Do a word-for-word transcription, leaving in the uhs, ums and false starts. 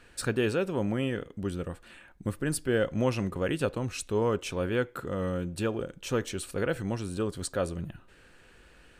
Исходя из этого, мы, будь здоров, мы, в принципе, можем говорить о том, что человек, э, делает, человек через фотографию может сделать высказывание.